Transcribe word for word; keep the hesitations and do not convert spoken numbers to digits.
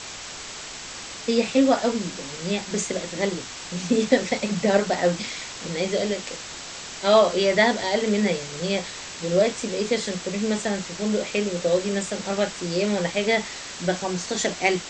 هي حلوه قوي يعني، هي بس بقت غاليه هي بقت ضربه قوي. انا عايزه اقول لك اه هي دهب اقل منها يعني. هي دلوقتي بقيتي عشان تروحي مثلا في فندق حلو وتقعدي مثلا اربع ايام ولا حاجه ب خمستاشر الف